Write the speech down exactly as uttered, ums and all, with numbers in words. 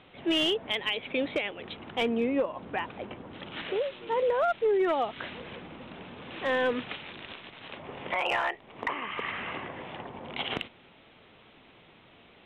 It's me, an ice cream sandwich, a New York bag. I love New York. Um, hang on.